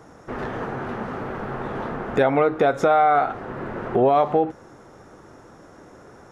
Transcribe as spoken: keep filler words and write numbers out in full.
त्यामुळे त्याचा उहापोह